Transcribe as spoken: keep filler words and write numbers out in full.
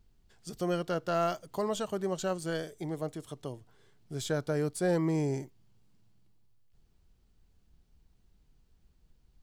זאת אומרת, אתה, כל מה שאנחנו יודעים עכשיו זה, אם הבנתי אותך טוב, זה שאתה יוצא מ...